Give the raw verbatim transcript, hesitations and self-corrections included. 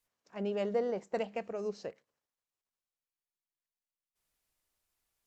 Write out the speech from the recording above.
a nivel del estrés que produce.